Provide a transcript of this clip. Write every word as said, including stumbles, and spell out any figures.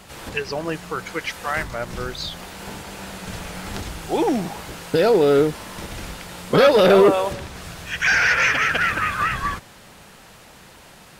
is only for Twitch Prime members. Ooh! Hello! Hello! Hello.